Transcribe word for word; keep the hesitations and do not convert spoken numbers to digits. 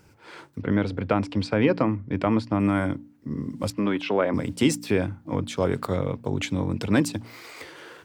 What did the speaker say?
например, с Британским советом, и там основное, основное желаемое действие от человека, полученного в интернете,